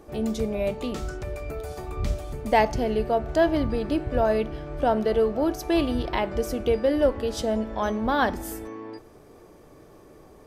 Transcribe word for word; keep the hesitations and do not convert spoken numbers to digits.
ingenuity. That helicopter will be deployed from the robot's belly at the suitable location on Mars.